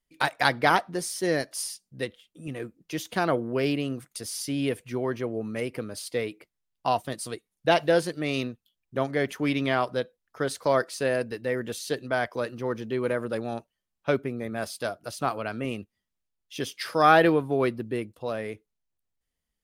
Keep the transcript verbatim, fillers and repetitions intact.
I, I got the sense that, you know, just kind of waiting to see if Georgia will make a mistake offensively. That doesn't mean don't go tweeting out that Chris Clark said that they were just sitting back, letting Georgia do whatever they want, hoping they messed up. That's not what I mean. Just try to avoid the big play.